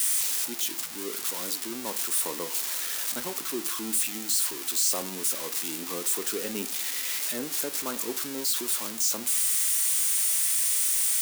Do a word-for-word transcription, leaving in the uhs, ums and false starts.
which it were advisable not to follow. I hope it will prove useful to some without being hurtful to any, and that my openness will find some